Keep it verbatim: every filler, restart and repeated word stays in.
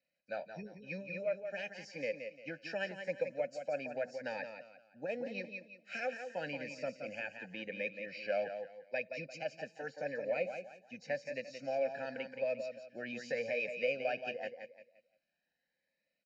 No, you, you, you are practicing it. You're trying to think of what's funny, what's not. When do you, how funny does something have to be to make your show? Like, do you test it first on your wife? Do you test it at smaller comedy clubs where you say, hey, if they like it at